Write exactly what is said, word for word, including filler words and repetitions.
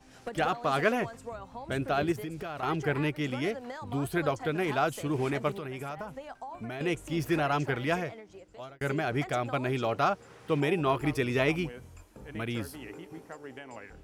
क्या आप पागल हैं? पैंतालीस दिन का आराम करने के लिए दूसरे डॉक्टर ने इलाज शुरू होने पर तो नहीं कहा था। मैंने इक्कीस दिन आराम कर लिया है और अगर मैं अभी काम पर नहीं लौटा तो मेरी नौकरी चली जाएगी। मरीज